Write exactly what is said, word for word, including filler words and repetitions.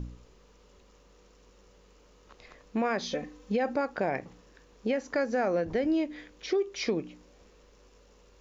Маша, я пока. Я сказала, да не чуть-чуть.